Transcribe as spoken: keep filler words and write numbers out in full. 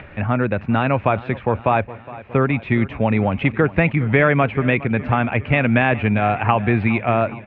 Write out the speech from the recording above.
nine hundred. That's nine oh five, six four five, three two two one. Chief Gert, thank you very much for making the time. I can't imagine uh, how busy uh,